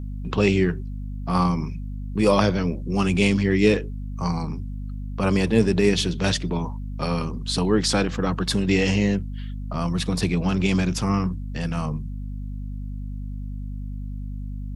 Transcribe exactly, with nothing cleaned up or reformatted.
play here. Um, we all haven't won a game here yet. Um, but, I mean, at the end of the day, it's just basketball. Uh, so we're excited for the opportunity at hand. Um, we're just going to take it one game at a time. And um,